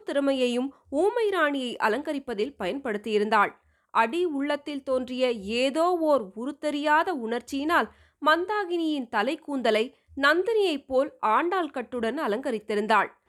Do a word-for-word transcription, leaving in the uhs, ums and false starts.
திறமையையும் ஊமை ராணியை அலங்கரிப்பதில் பயன்படுத்தியிருந்தாள். அடி உள்ளத்தில் தோன்றிய ஏதோ ஓர் உருத்தெரியாத உணர்ச்சியினால் மந்தாகினியின் தலை கூந்தலை நந்தினியைப் போல் ஆண்டாள் கட்டுடன் அலங்கரித்திருந்தாள்.